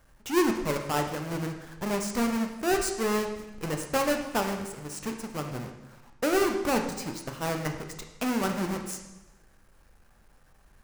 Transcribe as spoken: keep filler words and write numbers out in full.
duly qualified young women are now standing first row in a stolid phalanx in the streets of London, all agog to teach the higher methods to anyone who wants.